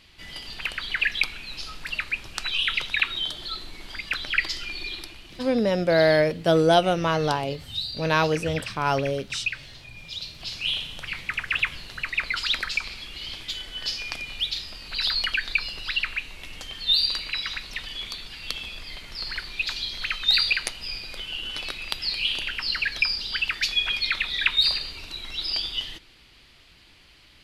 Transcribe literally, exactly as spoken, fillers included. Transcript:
I remember the love of my life when I was in college.